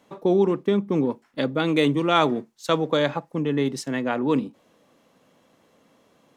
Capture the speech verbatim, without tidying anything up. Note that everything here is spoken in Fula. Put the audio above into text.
ko wuro tentugo e bange njulaagu sabu ko e hakkunde leydi Sénégal woni